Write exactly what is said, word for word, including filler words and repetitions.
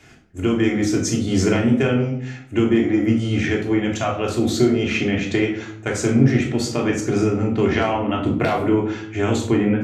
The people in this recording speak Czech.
V době, kdy se cítíš zranitelný, v době, kdy vidíš, že tvoji nepřátelé jsou silnější než ty, tak se můžeš postavit skrze tento žálm na tu pravdu, že Hospodin